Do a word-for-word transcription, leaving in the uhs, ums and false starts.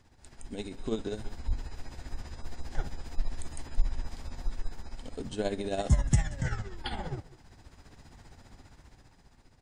make it quicker. I'll drag it out.